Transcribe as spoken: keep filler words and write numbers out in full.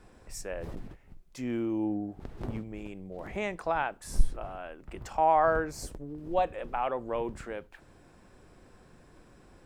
I said, do you mean more hand claps, uh, guitars? What about a road trip